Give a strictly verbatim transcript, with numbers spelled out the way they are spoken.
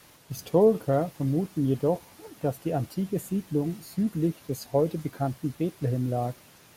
Historiker vermuten jedoch, dass die antike Siedlung südlich des heute bekannten Bethlehem lag.